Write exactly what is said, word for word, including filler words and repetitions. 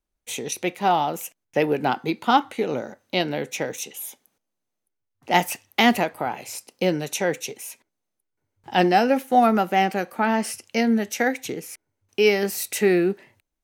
because they would not be popular in their churches. That's Antichrist in the churches. Another form of Antichrist in the churches is to